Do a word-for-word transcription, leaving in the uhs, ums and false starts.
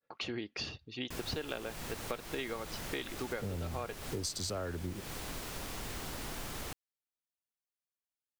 juhiks, mis viitab sellele, et partei kavatseb veelgi tugevdada haaret.